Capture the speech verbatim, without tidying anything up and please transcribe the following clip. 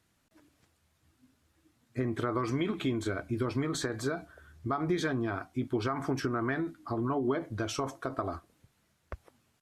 Entre dos mil quinze i dos mil setze vam dissenyar i posar en funcionament el nou web de Softcatalà.